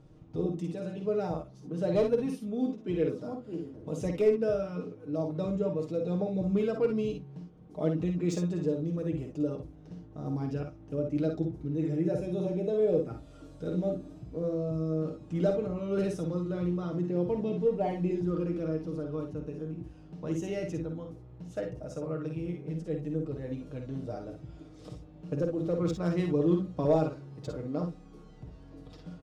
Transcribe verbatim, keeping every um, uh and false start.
तो तिच्यासाठी पण सगळ्यात आधी स्मूथ पिरियड होता. मग सेकंड लॉकडाऊन जेव्हा बसलं तेव्हा मग मम्मीला पण मी कॉन्टेंट क्रिएशनच्या जर्नीमध्ये घेतलं माझ्या. तेव्हा तिला खूप म्हणजे घरीच असायचो सगळ्याचा वेळ होता, तर मग तिला पण हळूहळू हे समजलं आणि मग आम्ही तेव्हा पण भरपूर ब्रँड डील्स वगैरे करायचो, सगळं व्हायचं, त्याच्यानी पैसे यायचे. तर मग सेट असं मला वाटलं की हेच कंटिन्यू करूया आणि कंटिन्यू झालं. त्याचा पुढचा प्रश्न आहे वरुण पवार याच्याकडनं.